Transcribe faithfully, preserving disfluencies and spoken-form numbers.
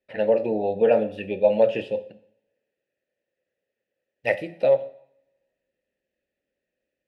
احنا برضو بيراميدز بيبقى ماتش سخن. اكيد طبعا.